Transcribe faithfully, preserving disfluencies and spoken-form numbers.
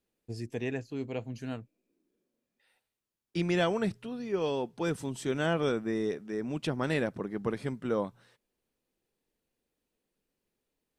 Necesitaría el estudio para funcionar. Y mira, un estudio puede funcionar de, de muchas maneras, porque por ejemplo,